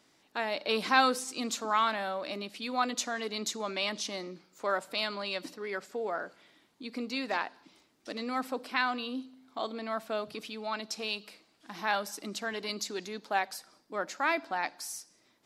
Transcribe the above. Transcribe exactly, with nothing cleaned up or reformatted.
uh, a house in Toronto, and if you want to turn it into a mansion for a family of three or four, you can do that. But in Norfolk County, Alderman Norfolk, if you want to take a house and turn it into a duplex or a triplex,